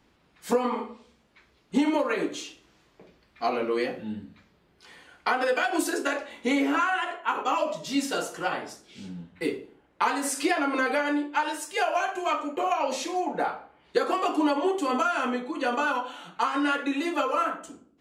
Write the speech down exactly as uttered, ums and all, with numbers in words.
from hemorrhage. Hallelujah. Mm. And the Bible says that he heard about Jesus Christ. Mm. Eh, alisikia namna gani? Alisikia watu wa kutoa ushuhuda ya kwamba kuna mtu ambaye amekuja ambayo ana deliver watu.